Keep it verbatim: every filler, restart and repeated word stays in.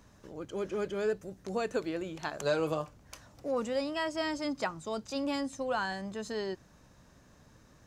我我我觉得不不会特别厉害。来，罗芳，我觉得应该现在先讲说，今天突然就是